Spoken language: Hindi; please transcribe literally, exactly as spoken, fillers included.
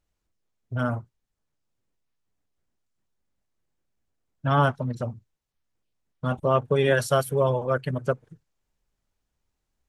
हाँ हाँ, तो मतलब हाँ, तो आपको ये एहसास हुआ होगा कि मतलब